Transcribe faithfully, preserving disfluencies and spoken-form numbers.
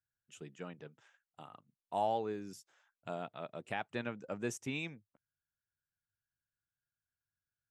eventually joined him. Um, All is uh, a, a captain of, of this team.